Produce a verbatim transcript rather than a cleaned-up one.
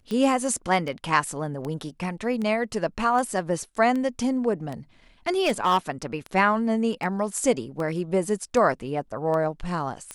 He has a splendid castle in the Winkie country near to the palace of his friend the Tin Woodman, and he is often to be found in the Emerald City, where he visits Dorothy at the royal palace.